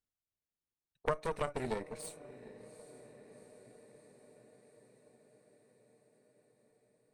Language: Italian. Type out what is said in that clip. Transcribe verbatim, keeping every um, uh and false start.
quattro tre per i Lakers.